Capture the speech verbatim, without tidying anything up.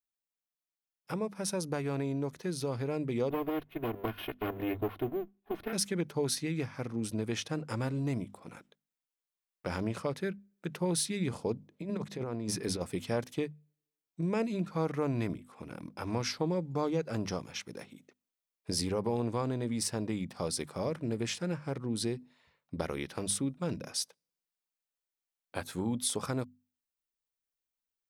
اما پس از بیان این نکته ظاهراً به یاد آورد که در بخش قبلی گفتگو گفته است که به توصیه هر روز نوشتن عمل نمی کند. به همین خاطر به توصیه خود این نکته را نیز اضافه کرد که من این کار را نمی کنم، اما شما باید انجامش بدهید. زیرا به عنوان نویسنده‌ای تازه کار نوشتن هر روزه برایتان سودمند است. اتوود سخن